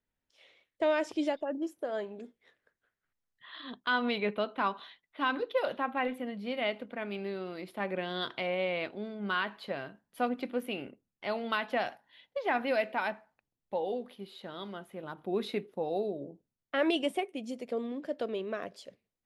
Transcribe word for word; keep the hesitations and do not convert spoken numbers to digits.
Então, eu acho que já tá de sangue. Amiga, total. Sabe o que eu- tá aparecendo direto pra mim no Instagram? É um matcha. Só que, tipo assim, é um matcha. Você já viu? É, tal, é Pou que chama, sei lá, push pull. Amiga, você acredita que eu nunca tomei matcha?